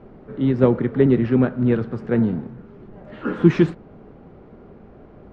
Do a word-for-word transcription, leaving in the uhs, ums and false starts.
и за укрепление режима нераспространения. Существует